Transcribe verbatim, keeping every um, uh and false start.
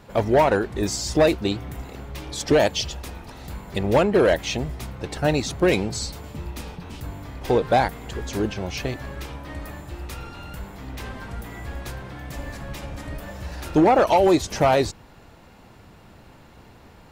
of water is slightly stretched in one direction, the tiny springs pull it back to its original shape. The water always tries